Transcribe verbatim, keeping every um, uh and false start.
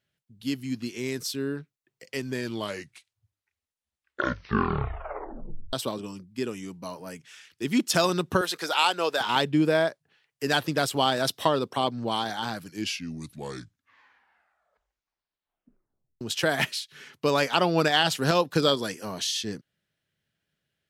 give you the answer and then like that's what I was going to get on you about. Like, if you telling the person, because I know that I do that, and I think that's why, that's part of the problem why I have an issue with, like, it was trash. But, like, I don't want to ask for help because I was like, oh, shit.